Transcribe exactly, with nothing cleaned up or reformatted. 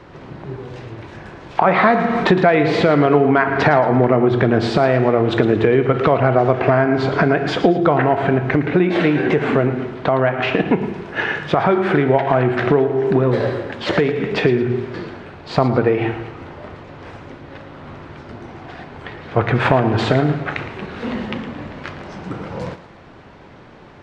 I had today's sermon all mapped out on what I was going to say and what I was going to do, but God had other plans, and it's all gone off in a completely different direction. So hopefully what I've brought will speak to somebody. If I can find the sermon.